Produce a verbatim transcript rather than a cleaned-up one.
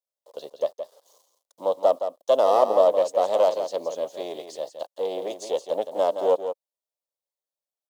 sitten. Mutta tänä aamuna oikeastaan heräsin semmoisen fiiliksen, että ei vitsi, että nyt nämä työt